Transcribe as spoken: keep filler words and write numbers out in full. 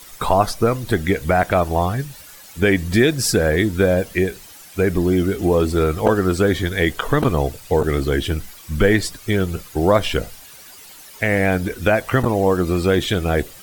cost them to get back online. They did say that it they believe it was an organization, a criminal organization based in Russia. And that criminal organization, I